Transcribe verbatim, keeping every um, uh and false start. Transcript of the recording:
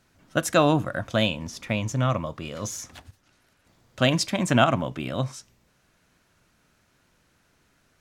Let's go over planes, trains, and automobiles. Planes, trains, and automobiles.